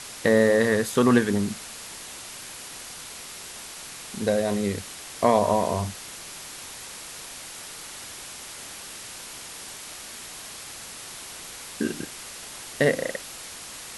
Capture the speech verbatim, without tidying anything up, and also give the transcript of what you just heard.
آه سولو ليفلنج. ده يعني اه اه اه آه،